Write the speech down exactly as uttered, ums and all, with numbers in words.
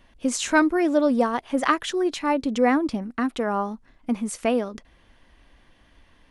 His trumpery little yacht has actually tried to drown him after all, and has failed.